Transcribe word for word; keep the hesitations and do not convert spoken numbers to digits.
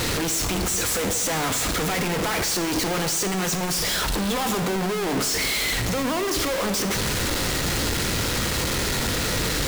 speaks for itself, providing a backstory to one of cinema's most lovable roles. The role is brought onto